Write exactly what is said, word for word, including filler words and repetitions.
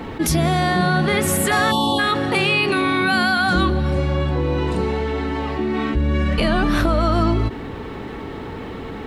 Tell there's something wrong. Your hope.